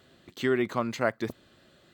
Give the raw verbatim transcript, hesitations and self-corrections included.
security contractor